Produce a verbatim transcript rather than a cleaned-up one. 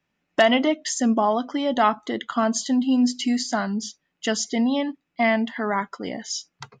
Benedict symbolically adopted Constantine's two sons, Justinian and Heraclius.